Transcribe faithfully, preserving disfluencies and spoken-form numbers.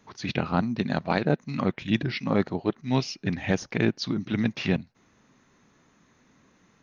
sich daran, den erweiterten euklidischen Algorithmus in Haskell zu implementieren.